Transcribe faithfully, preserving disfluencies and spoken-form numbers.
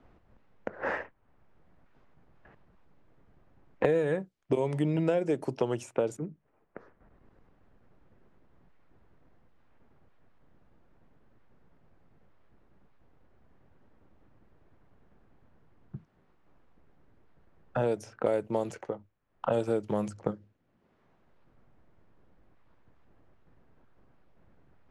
Ee, doğum gününü nerede kutlamak istersin? Evet, gayet mantıklı. Evet, evet, mantıklı.